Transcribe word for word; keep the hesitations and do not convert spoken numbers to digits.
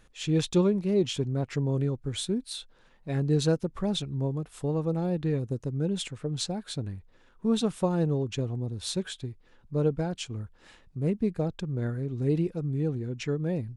She is still engaged in matrimonial pursuits, and is at the present moment full of an idea that the minister from Saxony, who is a fine old gentleman of sixty, but a bachelor, may be got to marry Lady Amelia Germain.